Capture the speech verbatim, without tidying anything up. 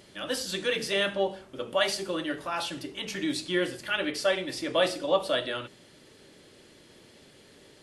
Now this is a good example with a bicycle in your classroom to introduce gears. It's kind of exciting to see a bicycle upside down.